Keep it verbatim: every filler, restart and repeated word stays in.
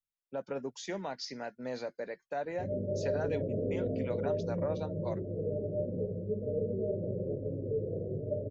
La producció màxima admesa per hectàrea serà de huit mil quilograms d'arròs amb porc.